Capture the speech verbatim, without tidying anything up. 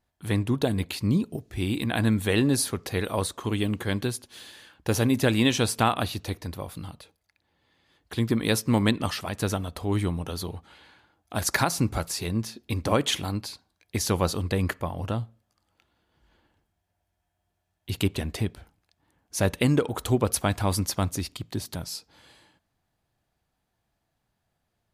Wenn du deine Knie-O P in einem Wellness-Hotel auskurieren könntest, das ein italienischer Star-Architekt entworfen hat. Klingt im ersten Moment nach Schweizer Sanatorium oder so. Als Kassenpatient in Deutschland ist sowas undenkbar, oder? Ich gebe dir einen Tipp. Seit Ende Oktober zweitausendzwanzig gibt es das.